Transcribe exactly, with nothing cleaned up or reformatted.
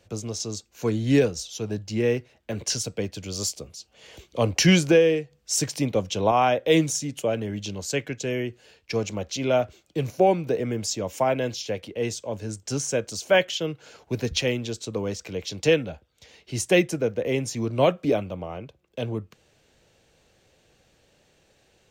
businesses for years, so the D A anticipated resistance. On Tuesday, sixteenth of July, A N C Tshwane Regional Secretary George Machila informed the M M C of Finance, Jackie Ace, of his dissatisfaction with the changes to the waste collection tender. He stated that the A N C would not be undermined and would